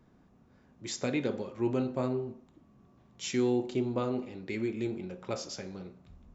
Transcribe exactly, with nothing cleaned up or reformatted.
We studied about Ruben Pang Cheo Kim Ban and David Lim in The class assignment